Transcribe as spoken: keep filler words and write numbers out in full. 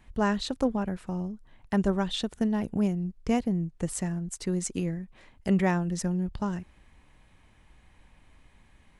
splash of the waterfall and the rush of the night wind deadened the sounds to his ear and drowned his own reply.